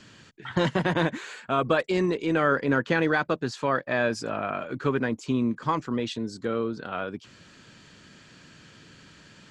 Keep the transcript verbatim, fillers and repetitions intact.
uh, but in in our in our county wrap up, as far as uh, COVID nineteen confirmations goes, uh, the